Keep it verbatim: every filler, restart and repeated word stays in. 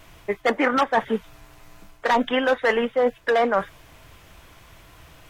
sentirnos así, tranquilos, felices, plenos.